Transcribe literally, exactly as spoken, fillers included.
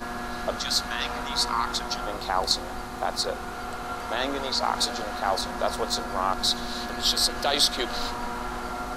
of just manganese, oxygen, and calcium. That's it. Manganese, oxygen, and calcium. That's what's in rocks. And it's just a dice cube.